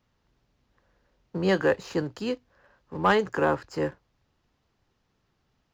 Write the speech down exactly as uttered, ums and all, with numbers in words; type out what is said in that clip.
мега щенки в майнкрафте